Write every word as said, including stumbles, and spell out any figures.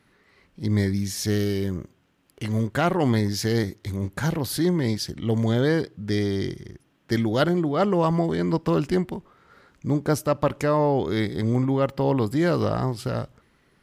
Y me dice, en un carro, me dice, en un carro, sí, me dice, lo mueve de, de lugar en lugar, lo va moviendo todo el tiempo. Nunca está parqueado eh, en un lugar todos los días, ¿verdad? O sea,